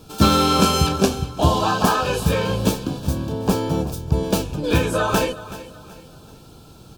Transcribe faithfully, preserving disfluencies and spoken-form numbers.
On va pas rester les oreilles.